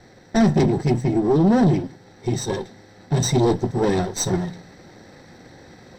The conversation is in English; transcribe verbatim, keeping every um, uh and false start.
"I've been looking for you all morning," he said, as he led the boy outside.